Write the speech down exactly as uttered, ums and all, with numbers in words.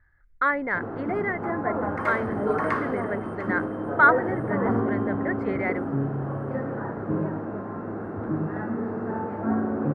ఆయన ఇళయరాజా మరియు ఆయన సోదరులు నిర్వహిస్తున్న పావలర్ బ్రదర్స్ బృందంలో చేరారు.